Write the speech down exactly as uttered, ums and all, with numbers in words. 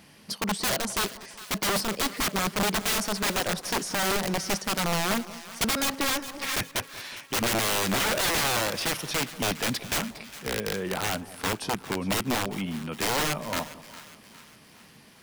introducere dig selv for dem, som ikke hørte noget, fordi det faktisk også været et års tid siden, at vi sidst havde dig med. Så hvem er du er? Jamen, øh, nu er jeg chefstrateg i Danske Bank. Jeg har en fortid på nitten år i Nordea og